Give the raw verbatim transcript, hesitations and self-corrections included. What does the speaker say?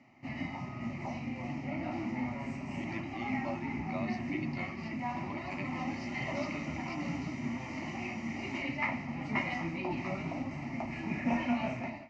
In dem ehemaligen Gasometer wurde regelmäßig Asteln gestellt.